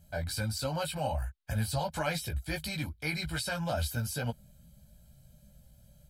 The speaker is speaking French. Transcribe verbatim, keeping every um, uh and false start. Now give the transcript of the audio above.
accents, so much more. And it's all priced at fifty to eighty percent less than similar.